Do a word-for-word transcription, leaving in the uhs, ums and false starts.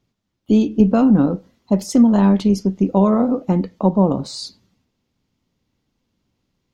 The Ibono have similarities with the Oro and Obolos.